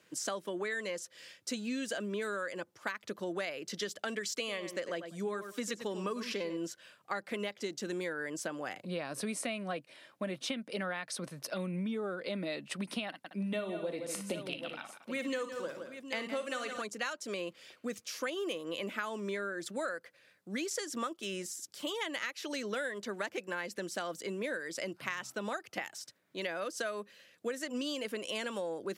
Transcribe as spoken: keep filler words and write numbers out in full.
self-awareness to use a mirror in a practical way, to just understand that, like, like your, your physical, physical motions are connected to the mirror in some way. Yeah, so he's saying, like, when a chimp interacts with its own mirror image, we can't know, know what it's thinking about. We have no clue. Have no and Povinelli pointed out to me, with training in how mirrors work, Reese's monkeys can actually learn to recognize themselves in mirrors and pass the mark test. You know, so what does it mean if an animal with